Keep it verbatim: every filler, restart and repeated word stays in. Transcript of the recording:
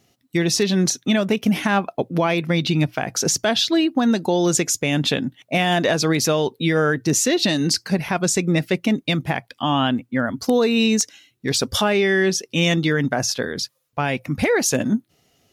Your decisions, you know, they can have wide-ranging effects, especially when the goal is expansion. And as a result, your decisions could have a significant impact on your employees, your suppliers, and your investors. By comparison,